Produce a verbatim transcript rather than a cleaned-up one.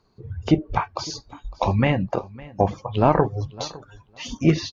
Kit Pax, commander of Larwood, he is